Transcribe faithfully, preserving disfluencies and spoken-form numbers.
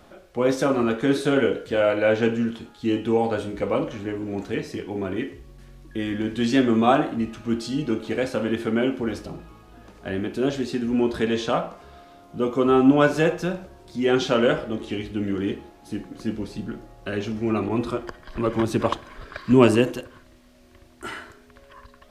Pour l'instant, on n'en a qu'un seul qui a l'âge adulte, qui est dehors dans une cabane, que je vais vous montrer, c'est au mâlet. Et le deuxième mâle, il est tout petit, donc il reste avec les femelles pour l'instant. Allez, maintenant je vais essayer de vous montrer les chats. Donc on a un Noisette qui est en chaleur, donc il risque de miauler, c'est possible. Allez, je vous la montre. On va commencer par Noisette.